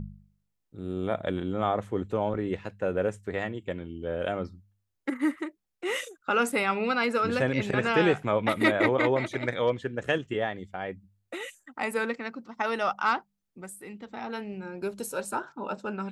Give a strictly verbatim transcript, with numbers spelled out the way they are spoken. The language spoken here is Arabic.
لا، اللي انا اعرفه اللي طول عمري حتى درسته يعني كان ال- الامازون. خلاص، هي عموما عايزه اقول مش لك هن... مش ان انا هنختلف، ما هو ما ما هو هو مش ابن هو مش ابن خالتي يعني، فعادي. عايزه اقول لك ان انا كنت بحاول اوقعك، بس انت فعلا جاوبت السؤال صح، هو اطول نهر